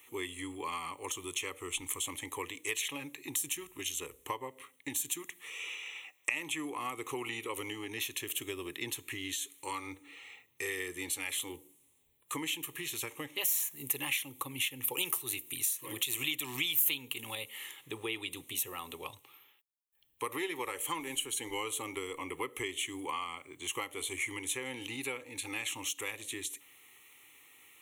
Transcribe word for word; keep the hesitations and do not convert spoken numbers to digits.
where you are also the chairperson for something called the Edgeland Institute, which is a pop-up institute. And you are the co-lead of a new initiative together with Interpeace on uh, the International Commission for Peace, is that correct? Yes, International Commission for Inclusive Peace, right. Which is really to rethink, in a way, the way we do peace around the world. But really what I found interesting was on the on the webpage you are described as a humanitarian leader, international strategist.